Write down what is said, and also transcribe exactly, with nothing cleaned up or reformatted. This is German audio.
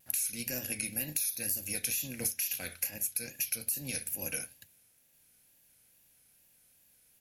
Fliegerregiment der sowjetischen Luftstreitkräfte stationiert wurde.